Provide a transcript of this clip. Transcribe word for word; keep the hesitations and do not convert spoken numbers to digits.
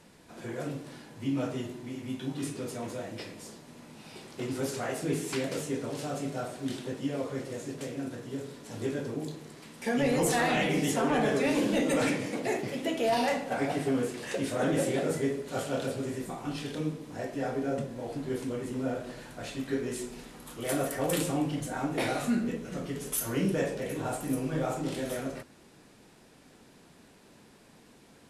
hören, wie, man die, wie, wie du die Situation so einschätzt. Jedenfalls freut es mich sehr, dass ihr da seid. Ich darf mich bei dir auch recht herzlich bei Ihnen, bei dir sind wir da. Können wir jetzt sagen? Das haben wir natürlich. Bitte gerne. Danke vielmals. Ich freue mich sehr, dass wir, dass, wir, dass wir diese Veranstaltung heute auch wieder machen dürfen, weil das immer ein Stück ist. Leonard Cohen Song gibt es einen, den heißt, da gibt es Ring That Bell, heißt die Nummer, ich weiß nicht, ob ihr Leonard